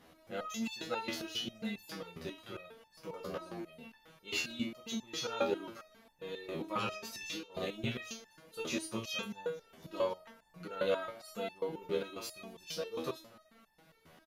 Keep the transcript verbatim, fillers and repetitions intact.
Oczywiście znajdziesz też inne instrumenty, które sprowadzą na zamówienie. Jeśli potrzebujesz rady lub yy, uważasz, że jesteś zielony i nie wiesz, co Ci jest potrzebne do grania swojego ulubionego stylu muzycznego, to